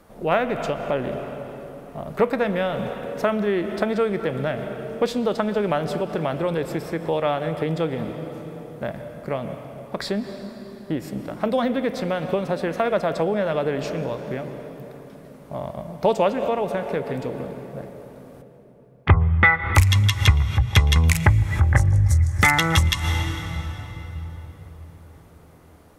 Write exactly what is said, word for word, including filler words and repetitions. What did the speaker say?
와야겠죠, 빨리. 어, 그렇게 되면 사람들이 창의적이기 때문에 훨씬 더 창의적인 많은 직업들을 만들어낼 수 있을 거라는 개인적인 네, 그런 확신이 있습니다. 한동안 힘들겠지만 그건 사실 사회가 잘 적응해 나가야 될 이슈인 것 같고요. 어, 더 좋아질 거라고 생각해요, 개인적으로는. 네.